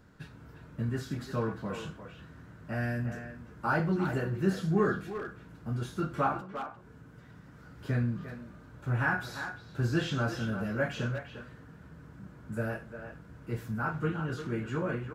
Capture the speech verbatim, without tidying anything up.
in this week's Torah portion. And I believe that this word, understood properly, can perhaps position us in a direction that, if not bringing us great joy,